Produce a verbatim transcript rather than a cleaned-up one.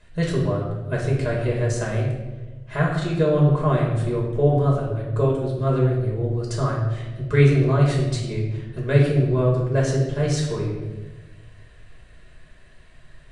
Little one, I think I hear her saying, how could you go on crying for your poor mother when God was mothering you all the time and breathing life into you and making the world a blessed place for you?